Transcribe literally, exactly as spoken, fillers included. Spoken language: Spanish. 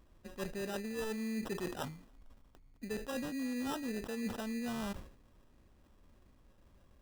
porque era bien chiquita. Después de un año de mi familia